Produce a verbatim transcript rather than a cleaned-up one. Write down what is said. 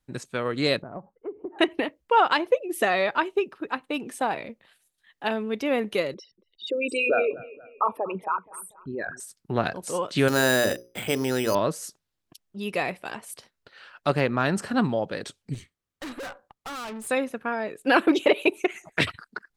this for a year now. Well, I think so. I think I think so. Um, we're doing good. Shall we do so, our funny facts? Yes, let's. Do you want to hit me with yours? You go first. Okay, mine's kind of morbid. Oh, I'm so surprised. No, I'm kidding.